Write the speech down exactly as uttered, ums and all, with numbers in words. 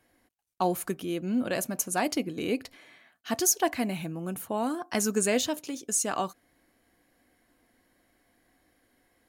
aufgegeben oder erstmal zur Seite gelegt. Hattest du da keine Hemmungen vor? Also gesellschaftlich ist ja auch